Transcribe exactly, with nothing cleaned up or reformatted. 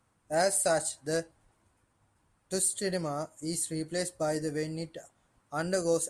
As such, the testosterone is replaced by the when it undergoes